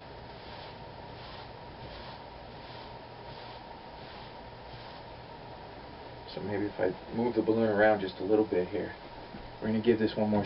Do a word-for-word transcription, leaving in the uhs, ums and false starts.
So maybe if I move the balloon around just a little bit here, we're going to give this one more